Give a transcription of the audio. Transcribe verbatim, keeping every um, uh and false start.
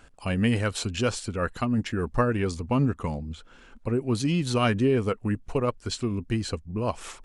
I may have suggested our coming to your party as the Bundercombes, but it was Eve's idea that we put up this little piece of bluff.